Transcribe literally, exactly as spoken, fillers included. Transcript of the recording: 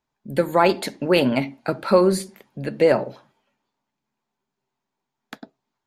The right wing opposed the bill.